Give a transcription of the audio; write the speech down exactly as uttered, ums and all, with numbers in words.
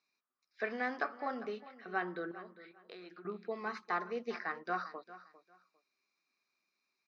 Fernando Conde abandonó el grupo más tarde, dejando a J.